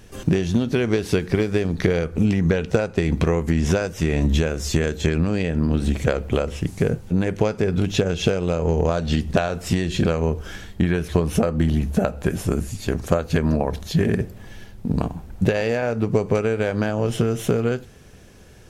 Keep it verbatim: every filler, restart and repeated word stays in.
Deci nu trebuie să credem că libertatea, improvizație în jazz, ceea ce nu e în muzica clasică, ne poate duce așa la o agitație și la o irresponsabilitate, să zicem, facem orice. No. De aia, după părerea mea, o să sărăci